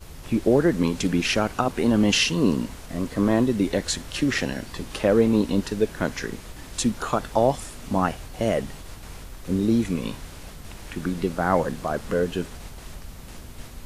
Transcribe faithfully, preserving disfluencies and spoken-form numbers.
He ordered me to be shut up in a machine, and commanded the executioner to carry me into the country, to cut off my head, and leave me to be devoured by birds of